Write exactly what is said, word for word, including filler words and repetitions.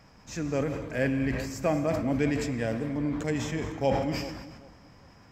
Yılların ellilik standart modeli için geldim. Bunun kayışı kopmuş.